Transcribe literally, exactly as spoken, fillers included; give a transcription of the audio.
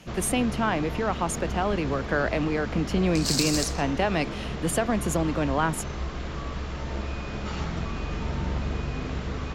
At the same time, if you're a hospitality worker and we are continuing to be in this pandemic, the severance is only going to last